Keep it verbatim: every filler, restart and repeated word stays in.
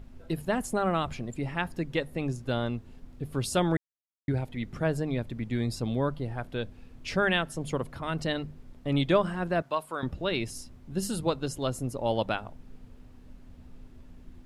If that's not an option, if you have to get things done, if for some reason you have to be present, you have to be doing some work, you have to churn out some sort of content, and you don't have that buffer in place, this is what this lesson's all about.